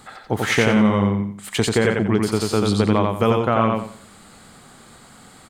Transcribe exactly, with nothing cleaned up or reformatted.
Ovšem v České republice se zvedla velká